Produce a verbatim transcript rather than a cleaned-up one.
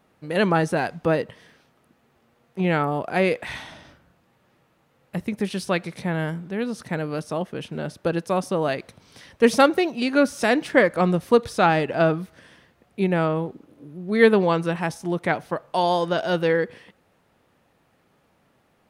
minimize that, but you know, I I think there's just like a kind of there's this kind of a selfishness, but it's also like there's something egocentric on the flip side of, you know, we're the ones that has to look out for all the other